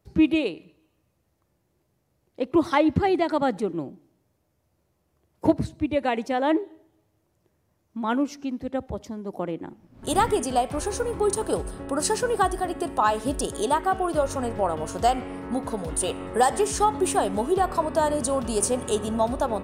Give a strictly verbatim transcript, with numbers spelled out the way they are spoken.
স্পিডে একটু হাইফাই দেখাবার জন্য খুব স্পিডে গাড়ি চালান, মানুষ কিন্তু এটা পছন্দ করে না। এর আগে জেলায় প্রশাসনিক বৈঠকেও প্রশাসনিক আধিকারিকদের পায়ে হেঁটে এলাকা পরিদর্শনের পরামর্শ দেন মুখ্যমন্ত্রী। রাজ্যের সব বিষয়ে মহিলা ক্ষমতায়নে জোর দিয়েছেন এই দিন মমতা